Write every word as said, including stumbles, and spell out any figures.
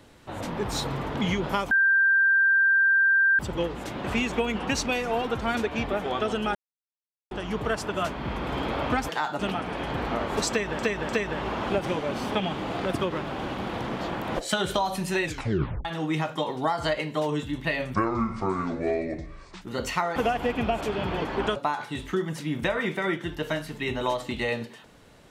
It's, you have to go. If he's going this way all the time, the keeper, doesn't matter. You press the guy. Press it, doesn't matter. Right. Just stay there, stay there, stay there. Let's go, guys. Come on, let's go, Brandon. So starting today's final, we have got Raza in goal, who's been playing very, very well. With a Tarek, the guy taking back to the back, who's proven to be very, very good defensively in the last few games.